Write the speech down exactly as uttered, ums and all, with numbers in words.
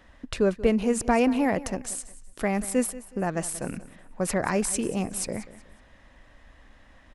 To have been his by inheritance. Francis Levison, was her icy answer.